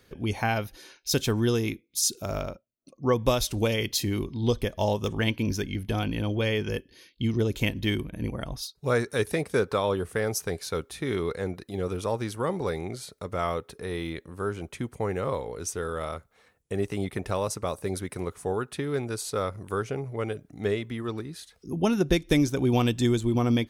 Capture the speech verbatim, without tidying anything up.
We have such a really uh, robust way to look at all the rankings that you've done in a way that you really can't do anywhere else. Well, I, I think that all your fans think so too. And, you know, there's all these rumblings about a version two point oh. Is there uh, anything you can tell us about things we can look forward to in this uh, version when it may be released? One of the big things that we want to do is we want to make